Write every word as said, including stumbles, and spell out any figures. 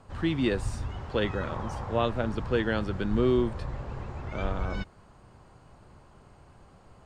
previous playgrounds. A lot of times the playgrounds have been moved. Um,